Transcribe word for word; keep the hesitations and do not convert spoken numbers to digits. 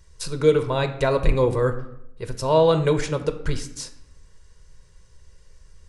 to the good of my galloping over, if it's all a notion of the priest's.